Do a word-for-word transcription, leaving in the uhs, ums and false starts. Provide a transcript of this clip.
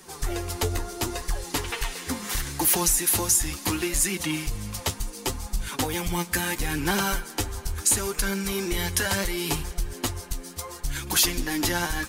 Kufosi fosi kulizidi, oya mwaka jana, sio utani ni hatari, kushinda njaa